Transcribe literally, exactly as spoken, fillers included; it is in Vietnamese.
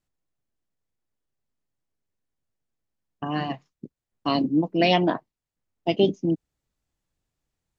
À, à mắc len à? Cái cái